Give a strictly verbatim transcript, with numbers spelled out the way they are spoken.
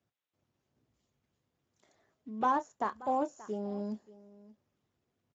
Basta осень.